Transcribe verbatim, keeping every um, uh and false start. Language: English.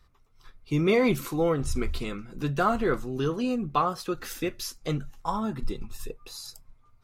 He married Florence McKim, the daughter of Lillian Bostwick Phipps and Ogden Phipps.